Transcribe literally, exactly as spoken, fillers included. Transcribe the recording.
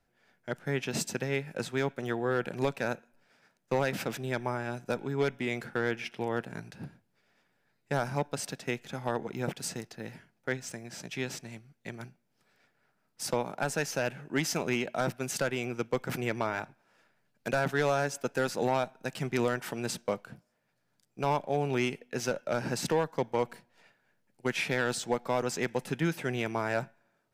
I pray just today as we open your word and look at the life of Nehemiah that we would be encouraged, Lord, and yeah, help us to take to heart what you have to say today. Praise things in Jesus' name, amen. So as I said, recently I've been studying the book of Nehemiah, and I've realized that there's a lot that can be learned from this book. Not only is it a historical book which shares what God was able to do through Nehemiah,